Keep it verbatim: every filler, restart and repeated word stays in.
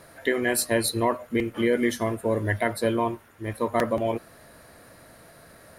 Effectiveness has not been clearly shown for metaxalone, methocarbamol.